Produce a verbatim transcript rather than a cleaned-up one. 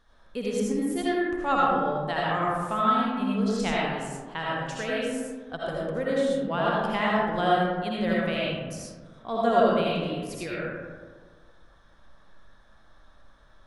It is considered probable that our fine English tabbies have a trace of the British wildcat blood in their veins, although it may be obscure.